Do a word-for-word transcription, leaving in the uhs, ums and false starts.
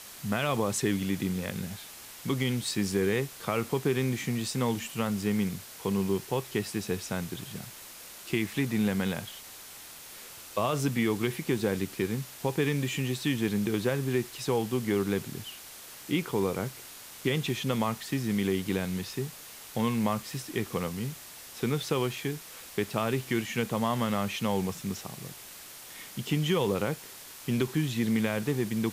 Merhaba sevgili dinleyenler. Bugün sizlere Karl Popper'in düşüncesini oluşturan zemin konulu podcast'i seslendireceğim. Keyifli dinlemeler. Bazı biyografik özelliklerin Popper'in düşüncesi üzerinde özel bir etkisi olduğu görülebilir. İlk olarak genç yaşında Marksizm ile ilgilenmesi, onun Marksist ekonomi, sınıf savaşı ve tarih görüşüne tamamen aşina olmasını sağladı. İkinci olarak bin dokuz yüz yirmilerde ve bin dokuz